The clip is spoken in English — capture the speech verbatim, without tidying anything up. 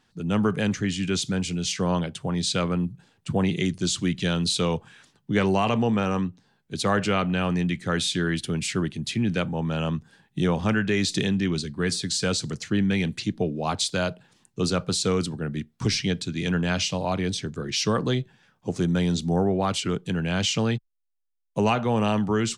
The number of entries you just mentioned is strong at twenty-seven, twenty-eight this weekend. So we got a lot of momentum. It's our job now in the IndyCar Series to ensure we continue that momentum. You know, one hundred Days to Indy was a great success. Over three million people watched that, those episodes. We're going to be pushing it to the international audience here very shortly. Hopefully millions more will watch it internationally. A lot going on, Bruce.